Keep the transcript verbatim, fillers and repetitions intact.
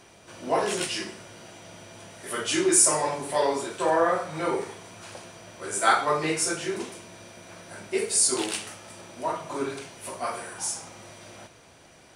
What is a Jew? If a Jew is someone who follows the Torah, no. But is that what makes a Jew? And if so, what good for others?